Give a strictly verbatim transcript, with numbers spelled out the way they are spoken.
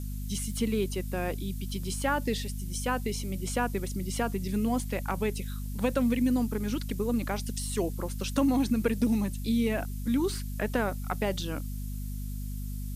десятилетий. Это и пятидесятые, шестидесятые, семидесятые, восьмидесятые, девяностые. А в, этих, в этом временном промежутке было, мне кажется, все просто, что можно придумать. И плюс это, опять же,